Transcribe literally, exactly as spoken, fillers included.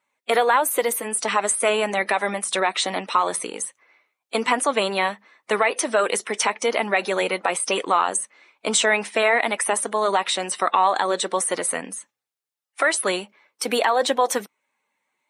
It allows citizens to have a say in their government's direction and policies. In Pennsylvania, the right to vote is protected and regulated by state laws, ensuring fair and accessible elections for all eligible citizens. Firstly, to be eligible to vote,